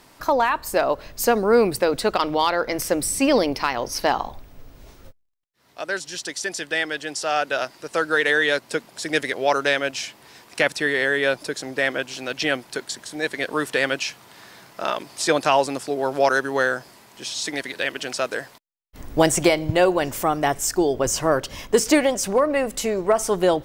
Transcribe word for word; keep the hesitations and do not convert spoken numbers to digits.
collapse, though. Some rooms, though, took on water and some ceiling tiles fell. Uh, there's just extensive damage inside. Uh, the third grade area took significant water damage. The cafeteria area took some damage, and the gym took significant roof damage. Um, ceiling tiles in the floor, water everywhere, just significant damage inside there. Once again, no one from that school was hurt. The students were moved to Russellville